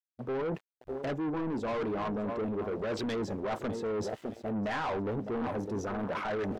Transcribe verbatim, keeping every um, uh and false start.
board, everyone is already on LinkedIn with their resumes and references, and now LinkedIn has designed a hiring